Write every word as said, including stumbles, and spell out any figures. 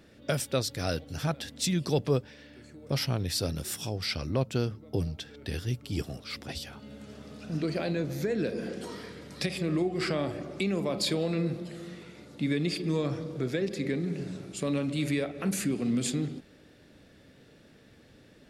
öfters gehalten hat. Zielgruppe wahrscheinlich seine Frau Charlotte und der Regierungssprecher. Und durch eine Welle technologischer Innovationen, die wir nicht nur bewältigen, sondern die wir anführen müssen,